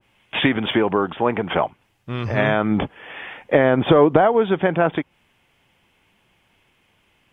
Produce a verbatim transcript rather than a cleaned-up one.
Steven Spielberg's Lincoln film. Mm-hmm. And and so that was a fantastic